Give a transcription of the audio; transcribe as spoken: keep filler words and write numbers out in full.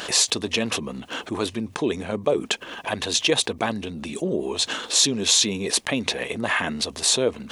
to the gentleman who has been pulling her boat, and has just abandoned the oars soon as seeing its painter in the hands of the servant.